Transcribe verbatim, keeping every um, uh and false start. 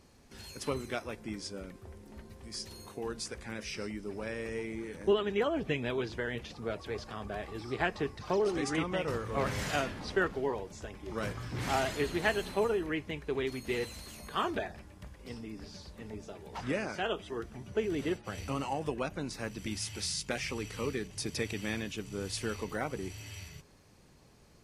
That's why we've got like these uh, these chords that kind of show you the way. Well, I mean, the other thing that was very interesting about Space Combat is we had to totally Space rethink, or, or uh, Spherical Worlds, thank you. Right. Uh, is we had to totally rethink the way we did combat in these in these levels. Yeah. The setups were completely different. Oh, and all the weapons had to be spe specially coded to take advantage of the spherical gravity.